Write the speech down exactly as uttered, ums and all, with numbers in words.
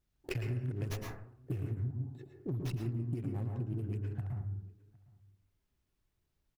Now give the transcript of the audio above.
Kelly lässt ihren Hut und zieht ihren Mantel wieder weg an.